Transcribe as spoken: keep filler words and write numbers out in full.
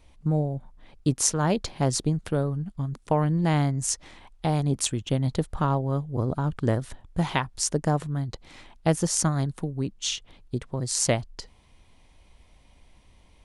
more. Its light has been thrown on foreign lands, and its regenerative power will outlive, perhaps, the government as a sign for which it was set.